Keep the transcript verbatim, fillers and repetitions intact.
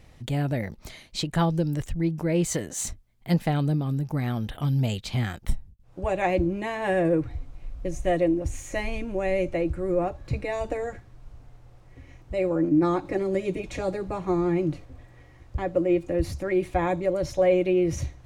together. She called them the Three Graces and found them on the ground on May tenth. What I know is that in the same way they grew up together, they were not going to leave each other behind. I believe those three fabulous ladies